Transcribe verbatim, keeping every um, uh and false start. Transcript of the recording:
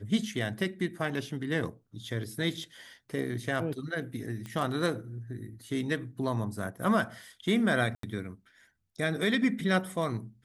Hiç yani tek bir paylaşım bile yok. İçerisine hiç te- şey Evet. yaptığında bir- şu anda da e, şeyinde bulamam zaten. Ama şeyi merak ediyorum. Yani öyle bir platform